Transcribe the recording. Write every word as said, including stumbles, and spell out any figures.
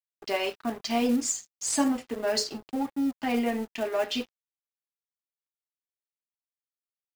today contains some of the most important paleontologic